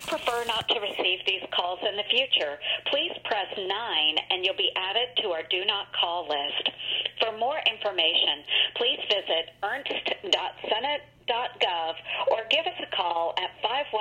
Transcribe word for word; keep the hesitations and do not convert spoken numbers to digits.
Prefer not to receive these calls in the future, please press nine and you'll be added to our do not call list. For more information, please visit ernst dot senate dot gov or give us a call at five one